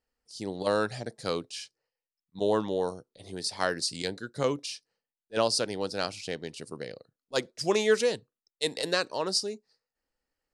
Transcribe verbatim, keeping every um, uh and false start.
he learned how to coach more and more, and he was hired as a younger coach. Then all of a sudden, he wins a national championship for Baylor, like twenty years in. And and that, honestly,